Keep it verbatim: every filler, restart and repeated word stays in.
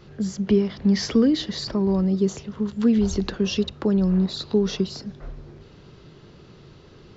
сбер не слышишь салона если вы выведи дружить понял не слушайся